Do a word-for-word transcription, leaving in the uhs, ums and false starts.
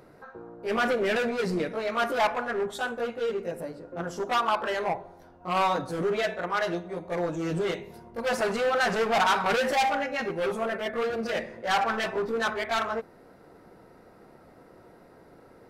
એમાંથી મેળવીએ છીએ તો એમાંથી આપણને નુકસાન કઈ કઈ રીતે થાય છે અને શું કામ આપણે એનો જરૂરિયાત પ્રમાણે જ ઉપયોગ કરવો જોઈએ જોઈએ તો કે સજીવોના જૈવભાર આ મળે છે આપણને ક્યાંથી? કોલસો અને પેટ્રોલિયમ છે એ આપણને પૃથ્વીના પેટાળમાંથી